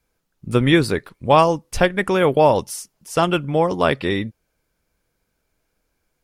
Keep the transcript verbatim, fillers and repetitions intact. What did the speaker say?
The music, while technically a waltz, sounded more like a